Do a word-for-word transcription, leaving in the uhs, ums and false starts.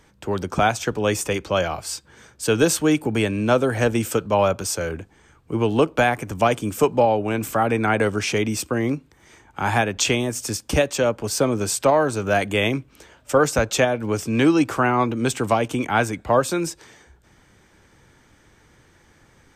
toward the Class triple A state playoffs. So this week will be another heavy football episode. We will look back at the Viking football win Friday night over Shady Spring. I had a chance to catch up with some of the stars of that game. First, I chatted with newly crowned Mister Viking Isaac Parsons.